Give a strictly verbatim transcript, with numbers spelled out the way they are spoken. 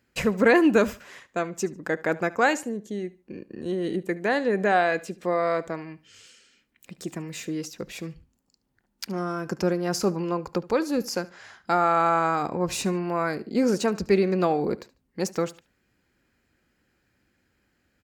брендов, там, типа, как Одноклассники и, и так далее, да, типа, там, какие там еще есть, в общем, которые не особо много кто пользуется, а, в общем, их зачем-то переименовывают, вместо того, чтобы